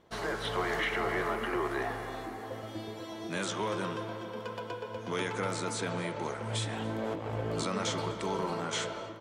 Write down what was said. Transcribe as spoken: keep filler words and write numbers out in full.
Слідство, якщо гинуть люди. Не згоден, бо якраз за це ми і боремося. За нашу культуру, наш